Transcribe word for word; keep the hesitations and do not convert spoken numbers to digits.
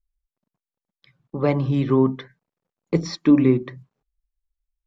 When he wrote It's too late.